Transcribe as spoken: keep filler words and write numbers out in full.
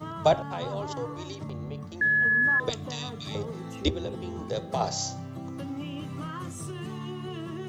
But I also believe in making better by developing the past.